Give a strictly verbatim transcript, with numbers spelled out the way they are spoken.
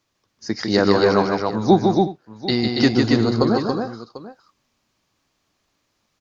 s'écria alors la légende. Vous, vous, vous, vous, et qu'est devenu votre mère?